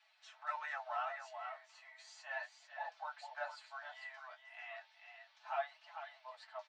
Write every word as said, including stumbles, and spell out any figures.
It really allows you to set what works best for you and how you can be most comfortable.